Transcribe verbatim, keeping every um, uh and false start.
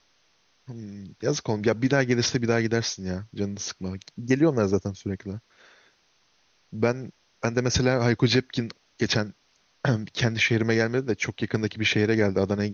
Hmm, yazık oğlum. Ya bir daha gelirse bir daha gidersin ya. Canını sıkma. Geliyorlar zaten sürekli. Ben ben de mesela Hayko Cepkin geçen kendi şehrime gelmedi de çok yakındaki bir şehre geldi. Adana'ya